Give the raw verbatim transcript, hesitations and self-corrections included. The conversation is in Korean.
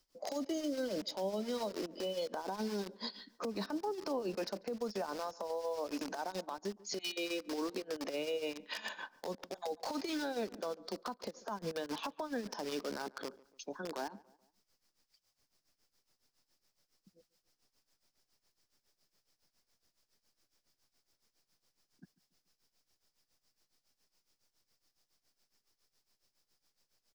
코딩은 전혀 이게 나랑은 그러게 한 번도 이걸 접해 보질 않아서 이게 나랑 맞을지 모르겠는데 어 어 코딩을 넌 독학했어? 아니면 학원을 다니거나 그렇게 한 거야?